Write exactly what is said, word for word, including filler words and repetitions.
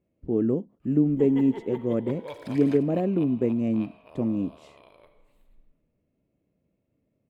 Polo, lum be ng'ich e gode, yiende maralum be ng'eny to ng'ich.